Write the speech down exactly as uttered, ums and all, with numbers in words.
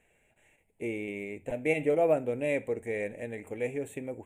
Y también yo lo abandoné porque en, en el colegio sí me